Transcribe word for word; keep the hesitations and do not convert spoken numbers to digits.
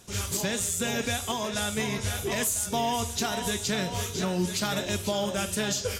فزه به عالمی اثبات کرده که نوکر عبادتش